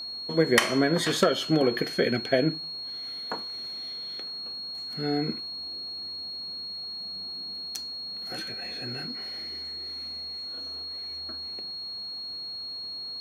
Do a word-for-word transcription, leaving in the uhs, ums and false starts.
with you. I mean, this is so small it could fit in a pen. Um, let's get these in then.